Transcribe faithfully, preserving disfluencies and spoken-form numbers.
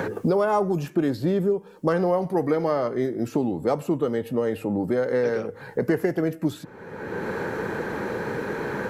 Não é algo desprezível, mas não é um problema insolúvel. Absolutamente não é insolúvel. É, é, é perfeitamente possível.